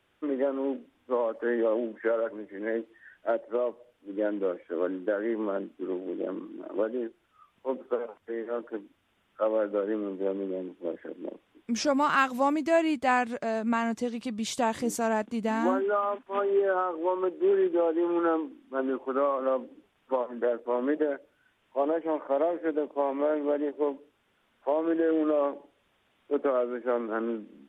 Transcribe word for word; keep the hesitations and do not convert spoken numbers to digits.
میگن او ذاته یا او شرک میشینه اطراف میگن داشته، ولی دقیق من دروغ بودم. ولی خب ایران که خبر داریم اونجا میگن باشد. شما اقوامی دارید در مناطقی که بیشتر خسارت دیدن؟ والا ما یه اقوام دوری داریم، اونم ولی خدا حالا در فامیل خانهشان خراب شده کامل، ولی خب فامیل اونا دو تا ازشان هنوز